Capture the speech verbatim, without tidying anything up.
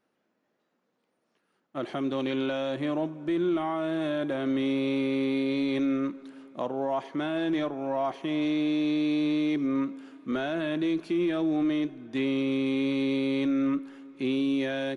الحمد لله رب العالمين الرحمن الرحيم مالك يوم الدين إياك